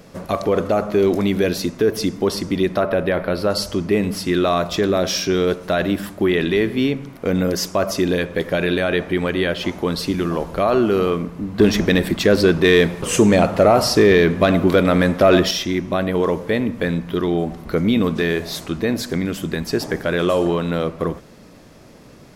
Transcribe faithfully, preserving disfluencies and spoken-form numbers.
acordat universității posibilitatea de a caza studenții la același tarif cu elevii în spațiile pe care le are primăria și Consiliul Local. Dânsii beneficiază de sume atrase, bani guvernamentali și bani europeni pentru căminul de studenți, căminul studențesc pe care l-au în propriu.